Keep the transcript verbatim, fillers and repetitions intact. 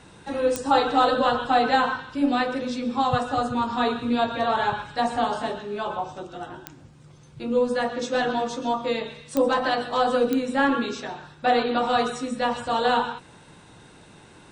تروریست‌های طالب و القاعده که حمایت رژیم‌ها و سازمان‌های بنیادگرا را در سراسر دنیا با خود دارند. امروز در کشور ما و شما که صحبت از آزادی زن میشه، برای این بهای سیزده ساله